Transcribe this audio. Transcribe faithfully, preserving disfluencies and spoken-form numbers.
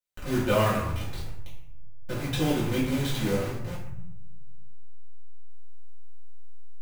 You're darn. Have you told to make news to your